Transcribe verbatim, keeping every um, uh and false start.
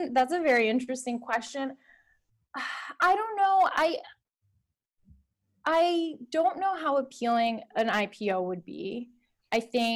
that's a very interesting question. I don't know. I I don't know how appealing an I P O would be. I think